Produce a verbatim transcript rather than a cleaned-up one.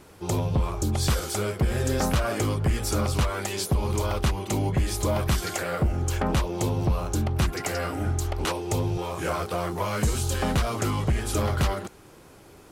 Сердце перестает биться, звони сто два, тут убийство. Ты такая у, ла-ла-ла, ты такая у, ла-ла-ла. Я так боюсь тебя влюбиться, как